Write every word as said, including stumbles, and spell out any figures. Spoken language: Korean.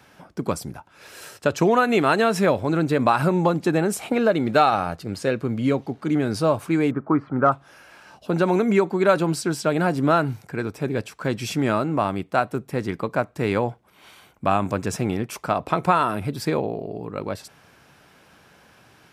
듣고 왔습니다. 자, 조은아님 안녕하세요. 오늘은 제 마흔 번째 되는 생일날입니다. 지금 셀프 미역국 끓이면서 프리웨이 듣고 있습니다. 혼자 먹는 미역국이라 좀 쓸쓸하긴 하지만 그래도 테디가 축하해 주시면 마음이 따뜻해질 것 같아요. 마흔 번째 생일 축하 팡팡 해주세요 라고 하셨습니다.